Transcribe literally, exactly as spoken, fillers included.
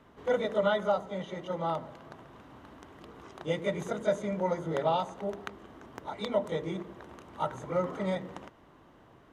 Krv je to najvzácnejšie, čo máme. Niekedy srdce symbolizuje lásku a inokedy, ak zmlkne,